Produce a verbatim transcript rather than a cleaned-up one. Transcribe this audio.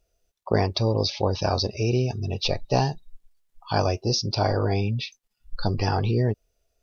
Grand total is four thousand eighty. I'm going to check that. Highlight this entire range. Come down here.